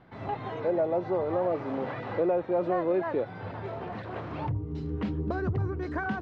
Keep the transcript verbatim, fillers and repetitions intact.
Έλα, Λαζό, έλα μαζί μου. Έλα, χρειάζομαι βοήθεια.